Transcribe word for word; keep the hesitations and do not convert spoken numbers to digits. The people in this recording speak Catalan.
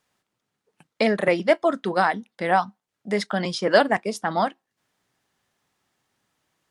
El rei de Portugal, però, desconeixedor d'aquest amor